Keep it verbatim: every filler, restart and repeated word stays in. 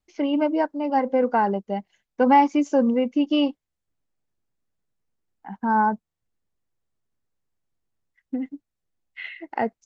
Free में भी अपने घर पे रुका लेते हैं। तो मैं ऐसी सुन रही थी कि हाँ। अच्छा।